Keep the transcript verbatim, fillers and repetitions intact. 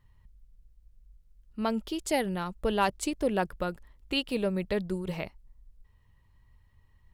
Monkey ਝਰਨਾ ਪੋਲਾਚੀ ਤੋਂ ਲਗਭਗ ਤੀਹ ਕਿਲੋਮੀਟਰ ਦੂਰ ਹੈ।